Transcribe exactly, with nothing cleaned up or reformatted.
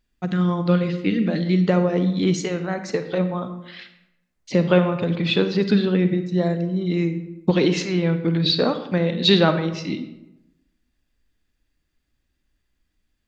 Dans, dans les films, l'île d'Hawaï et ses vagues, c'est vraiment, c'est vraiment quelque chose. J'ai toujours rêvé d'y aller et pour essayer un peu le surf, mais j'ai jamais essayé.